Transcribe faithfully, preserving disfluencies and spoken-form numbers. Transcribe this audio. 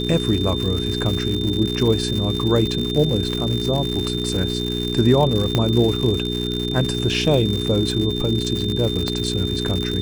Every lover of his country will rejoice in our great and almost unexampled success, to the honour of my Lord Hood, and to the shame of those who opposed his endeavours to serve his country.